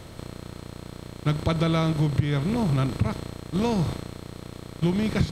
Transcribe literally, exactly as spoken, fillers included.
Nagpadala ang gobyerno ng truck. Lo, lumikas